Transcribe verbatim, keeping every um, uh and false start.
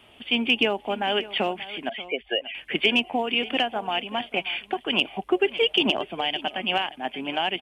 新事業を行う調布市の施設、富士見交流プラザもありまして、特に北部地域にお住まいの方には馴染みのある